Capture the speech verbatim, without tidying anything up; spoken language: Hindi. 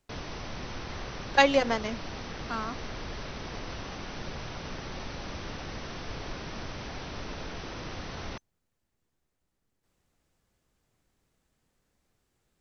कर लिया मैंने। हाँ